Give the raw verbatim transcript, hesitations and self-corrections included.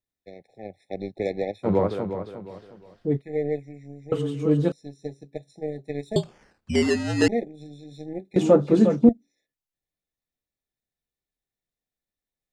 Et après, on fera d'autres collaborations, bien sûr. Ok, ouais, ouais, je, je, je, je, je veux dire, c'est c'est- c'est pertinent et intéressant. Mais j'ai j'ai- j'ai une autre question à te poser, du coup.